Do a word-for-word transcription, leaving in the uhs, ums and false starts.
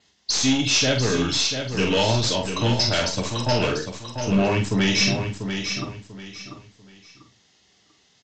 See Shevers, The Laws of Contrast of Color for more information.